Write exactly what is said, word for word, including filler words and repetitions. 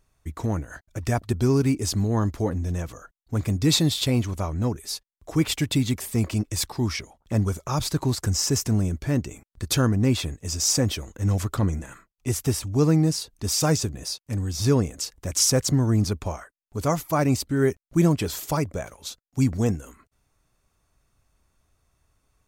Corner. Adaptability is more important than ever. When conditions change without notice, quick strategic thinking is crucial. And with obstacles consistently impending, determination is essential in overcoming them. It's this willingness, decisiveness, and resilience that sets Marines apart. With our fighting spirit, we don't just fight battles, we win them.